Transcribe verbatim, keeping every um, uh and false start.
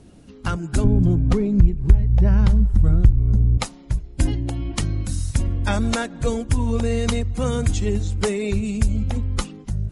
I'm gonna bring it right down front. I'm not gonna pull any punches, baby.